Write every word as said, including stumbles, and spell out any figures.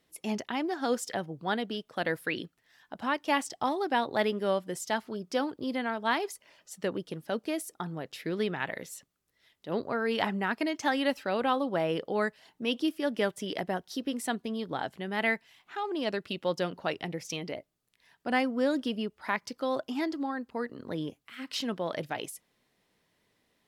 and I'm the host of Wanna Be Clutter-Free, a podcast all about letting go of the stuff we don't need in our lives so that we can focus on what truly matters. Don't worry, I'm not going to tell you to throw it all away or make you feel guilty about keeping something you love, no matter how many other people don't quite understand it. But I will give you practical and, more importantly, actionable advice